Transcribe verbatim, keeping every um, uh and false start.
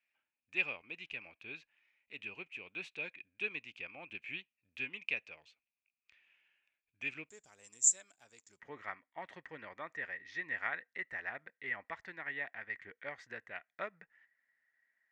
d'erreurs médicamenteuses et de rupture de stock de médicaments depuis deux mille quatorze. Développé par l'A N S M avec le programme Entrepreneurs d'intérêt général Etalab et en partenariat avec le Earth Data Hub,